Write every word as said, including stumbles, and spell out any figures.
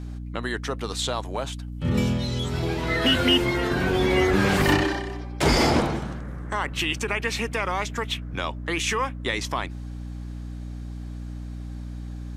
Remember your trip to the Southwest? Beep, beep. Oh, jeez, did I just hit that ostrich? No. Are you sure? Yeah, he's fine.